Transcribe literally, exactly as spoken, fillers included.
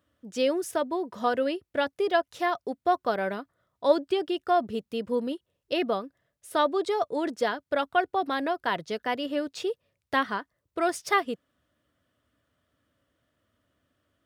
ଯେଉଁସବୁ ଘରୋଇ ପ୍ରତିରକ୍ଷା ଉପକରଣ, ଔଦ୍ୟୋଗିକ ଭିତ୍ତିଭୂମି ଏବଂ ସବୁଜ ଊର୍ଜା ପ୍ରକଳ୍ପମାନ କାର୍ଯ୍ୟକାରୀ ହେଉଛି, ତାହା ପ୍ରୋତ୍ସାହିତ ।